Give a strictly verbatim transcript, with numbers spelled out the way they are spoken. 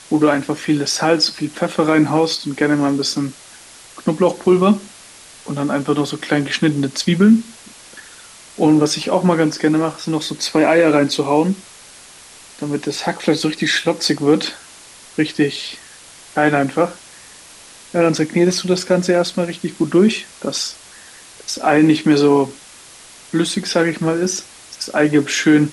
wo du einfach viel Salz, viel Pfeffer reinhaust und gerne mal ein bisschen Knoblauchpulver und dann einfach noch so klein geschnittene Zwiebeln. Und was ich auch mal ganz gerne mache, sind noch so zwei Eier reinzuhauen, damit das Hackfleisch so richtig schlotzig wird. Richtig geil einfach. Ja, dann segnetest du das Ganze erstmal richtig gut durch, dass das Ei nicht mehr so flüssig, sage ich mal, ist. Das Eigelb schön